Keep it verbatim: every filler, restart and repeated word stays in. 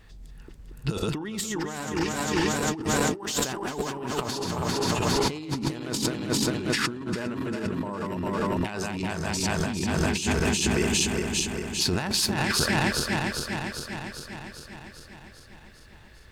The three strategies that outwork customers pay the M S M the true benefit of the market as the M S M. So that's that.